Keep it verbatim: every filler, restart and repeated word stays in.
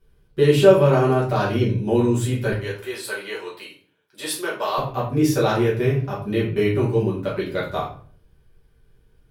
پیشہ ورانہ تعلیم موروثی تربیت کے ذریعے ہوتی، جس میں باپ اپنی صلاحیتیں اپنے بیٹوں کو منتقل کرتا۔